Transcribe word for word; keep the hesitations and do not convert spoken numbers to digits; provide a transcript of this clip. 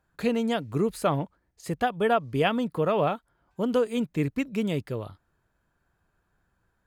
ᱡᱚᱠᱷᱚᱱ ᱤᱧᱟᱹᱜ ᱜᱨᱩᱯ ᱥᱟᱶ ᱥᱮᱛᱟᱜ ᱵᱮᱲᱟ ᱵᱮᱭᱟᱢᱤᱧ ᱠᱚᱨᱟᱣᱟ ᱩᱱᱫᱚ ᱤᱧ ᱛᱤᱨᱯᱤᱛ ᱜᱤᱧ ᱟᱹᱭᱠᱟᱹᱣᱟ ᱾